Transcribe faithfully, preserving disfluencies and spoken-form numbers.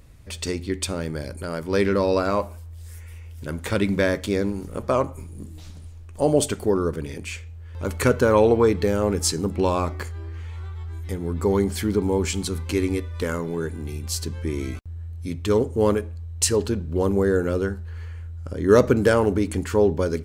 to take your time at. Now I've laid it all out, and I'm cutting back in about almost a quarter of an inch. I've cut that all the way down. It's in the block, and we're going through the motions of getting it down where it needs to be. You don't want it tilted one way or another. Uh, your up and down will be controlled by the